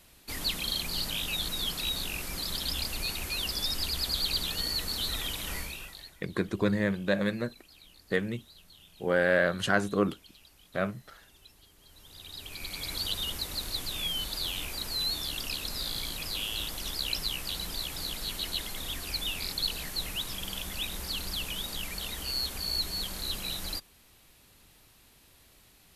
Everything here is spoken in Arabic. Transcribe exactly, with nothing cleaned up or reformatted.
يمكن تكون هي متضايقة منك، فاهمني، ومش عايزة تقولك، فاهم.